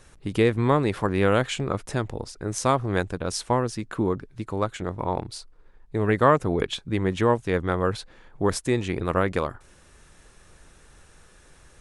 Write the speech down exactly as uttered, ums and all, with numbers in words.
He gave money for the erection of temples and supplemented as far as he could the collection of alms, in regard to which the majority of members were stingy and irregular.